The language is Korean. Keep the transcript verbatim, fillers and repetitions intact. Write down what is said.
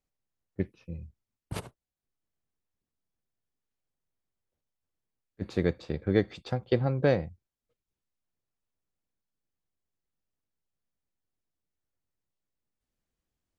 그치. 그치, 그치. 그게 귀찮긴 한데,